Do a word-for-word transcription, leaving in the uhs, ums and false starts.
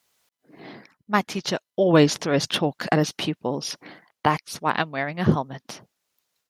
My teacher always throws chalk at his pupils. That's why I'm wearing a helmet.